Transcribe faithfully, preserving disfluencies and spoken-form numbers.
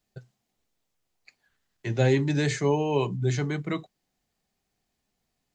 E daí me deixou, me deixou meio preocupado.